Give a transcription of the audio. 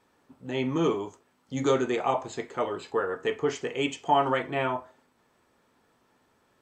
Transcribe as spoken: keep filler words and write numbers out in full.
they move, you go to the opposite color square. If they push the H pawn right now,